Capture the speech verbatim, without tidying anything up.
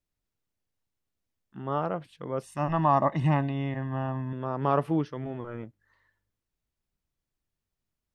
ما اعرفش، بس انا ما أعرف يعني ما ما ما اعرفوش عموما يعني.